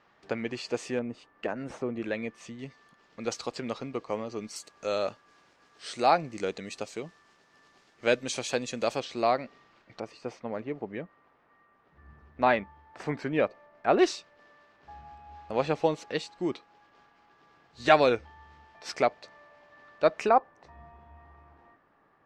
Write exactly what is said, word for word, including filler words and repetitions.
damit ich das hier nicht ganz so in die Länge ziehe und das trotzdem noch hinbekomme, sonst äh, schlagen die Leute mich dafür. Werden mich wahrscheinlich schon dafür schlagen, dass ich das nochmal hier probiere. Nein, das funktioniert. Ehrlich? Da war ich ja vor uns echt gut. Jawohl, das klappt. Das klappt.